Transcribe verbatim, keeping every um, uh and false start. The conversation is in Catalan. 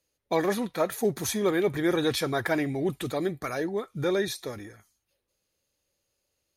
El resultat fou possiblement el primer rellotge mecànic mogut totalment per aigua de la història.